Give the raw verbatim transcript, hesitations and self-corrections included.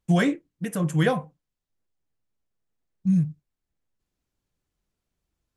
Chuối, biết dấu chuối không? Ừ.